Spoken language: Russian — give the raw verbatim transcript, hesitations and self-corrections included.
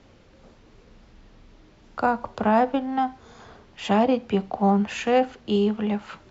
как правильно жарить бекон шеф ивлев